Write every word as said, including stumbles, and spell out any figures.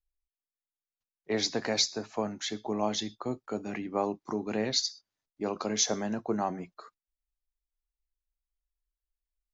És d'aquesta font psicològica que deriva el progrés i el creixement econòmic.